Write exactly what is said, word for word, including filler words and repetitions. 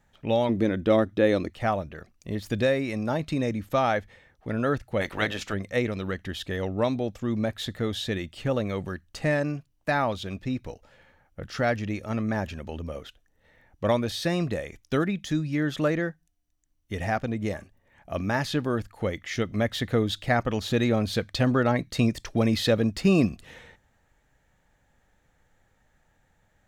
Long been a dark day on the calendar. It's the day in nineteen eighty-five when an earthquake registering eight on the Richter scale rumbled through Mexico City, killing over ten thousand people, a tragedy unimaginable to most. But on the same day, thirty-two years later, it happened again. A massive earthquake shook Mexico's capital city on September nineteenth, twenty seventeen.